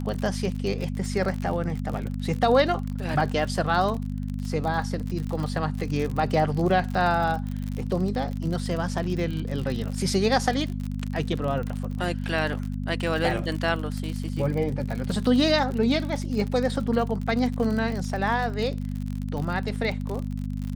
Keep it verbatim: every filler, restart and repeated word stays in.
cuenta si es que este cierre está bueno y está malo. Si está bueno, claro, va a quedar cerrado, se va a sentir, como se llama este, que va a quedar dura esta, esta humita y no se va a salir el, el relleno. Si se llega a salir, hay que probar otra forma. Ay, claro, hay que volver claro. a intentarlo, sí, sí, sí. Volver a intentarlo. Entonces tú llegas, lo hierves y después de eso tú lo acompañas con una ensalada de tomate fresco,